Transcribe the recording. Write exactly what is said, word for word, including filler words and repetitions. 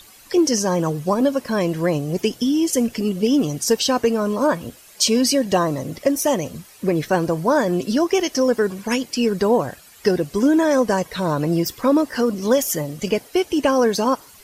You can design a one-of-a-kind ring with the ease and convenience of shopping online. Choose your diamond and setting. When you find the one, you'll get it delivered right to your door. Go to Blue Nile dot com and use promo code LISTEN to get fifty dollars off.